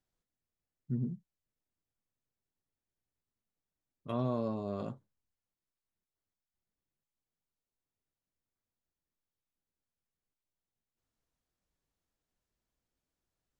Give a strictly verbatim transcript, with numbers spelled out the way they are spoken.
Hı hı. Aa,